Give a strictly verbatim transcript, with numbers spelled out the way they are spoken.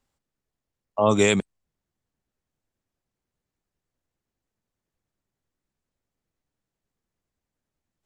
اه جامد.